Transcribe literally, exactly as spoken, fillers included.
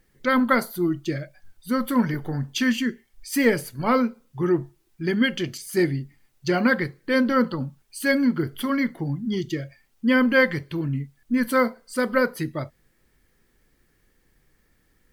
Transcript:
Tamka Sucha, Zotong Lekong Chishu, C S Mal Group Limited Sevi, Janaka Tendon, Sengu Tsuni Kung Nija, Nyamdaka Tuni, Nitsa Sabra Tsipat.